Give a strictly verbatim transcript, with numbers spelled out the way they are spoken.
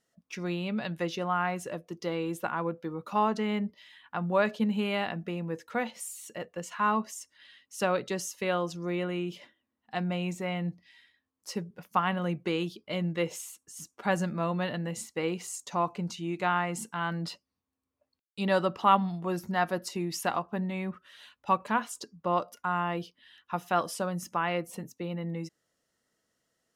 dream and visualize of the days that I would be recording and working here and being with Chris at this house. So it just feels really amazing to finally be in this present moment and this space talking to you guys. And you know, the plan was never to set up a new podcast, but I have felt so inspired since being in New Zealand